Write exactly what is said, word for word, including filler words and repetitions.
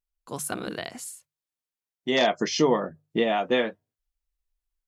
some of this. Yeah, for sure. Yeah, there.